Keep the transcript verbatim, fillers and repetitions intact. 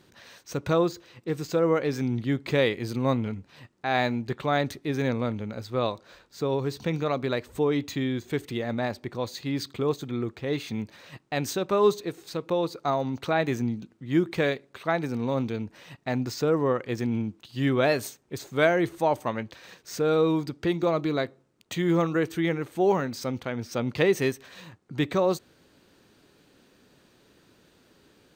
Suppose if the server is in U K, is in London, and the client isn't in London as well, so his ping gonna be like forty to fifty M S because he's close to the location. And suppose if suppose um client is in U K, client is in London, and the server is in U S, it's very far from it, so the ping gonna be like two hundred, three hundred, four hundred sometimes in some cases, because